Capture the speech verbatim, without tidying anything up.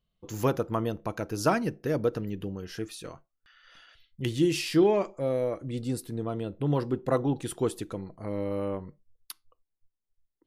В этот момент, пока ты занят, ты об этом не думаешь, и все. Еще э, единственный момент, ну, может быть, прогулки с Костиком. Э,